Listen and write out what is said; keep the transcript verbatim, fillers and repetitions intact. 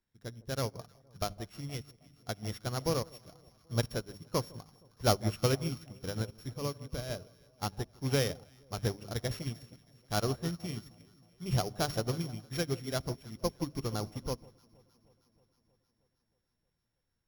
Monika Gitarowa, Bartek Silniecki, Agnieszka Naborowska, Mercedes i Kosma, Klaudiusz Kolebiński, trener psychologii kropka pe el, Antek Kurzeja, Mateusz Argasiński, Karol Chęciński, Michał, Kasia, Dominik, Grzegorz i Rafał, czyli popkulturonauki pod.